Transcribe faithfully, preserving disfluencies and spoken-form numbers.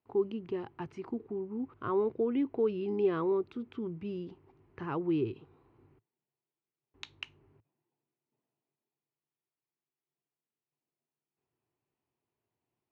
koríko gíga àti kúkúrú. Àwọn koríko yìí ni àwọn tútù bíi tàwẹ̀.